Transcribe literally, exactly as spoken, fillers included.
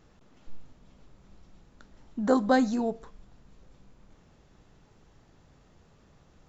долбоеб